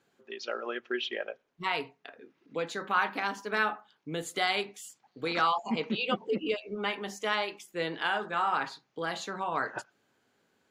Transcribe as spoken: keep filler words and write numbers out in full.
these. I really appreciate it. Hey, what's your podcast about? Mistakes. We all, if you don't think you make mistakes, then, oh gosh, bless your heart.